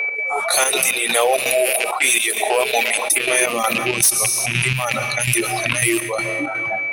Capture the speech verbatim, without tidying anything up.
kandi ni na wo mwuka ukwiriye kuba mu mitima y'abantu bose bakunda Imana kandi bakanayubaha.